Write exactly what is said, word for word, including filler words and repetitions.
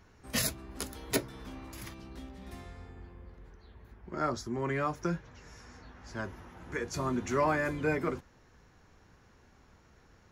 Well, it's the morning after. It's had a bit of time to dry and uh, got a